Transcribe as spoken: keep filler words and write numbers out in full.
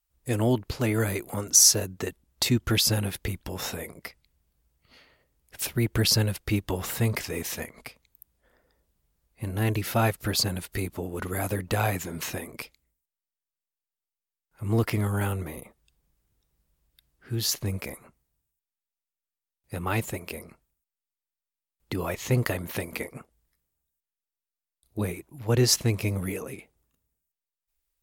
An old playwright once said that two percent of people think. three percent of people think they think. And ninety-five percent of people would rather die than think. I'm looking around me. Who's thinking? Am I thinking? Do I think I'm thinking? Wait, what is thinking really?